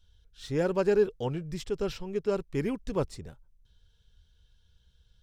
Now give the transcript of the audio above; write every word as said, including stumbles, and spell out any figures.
Share বাজারের অনির্দিষ্টতার সঙ্গে তো আর পেরে উঠতে পারছি না।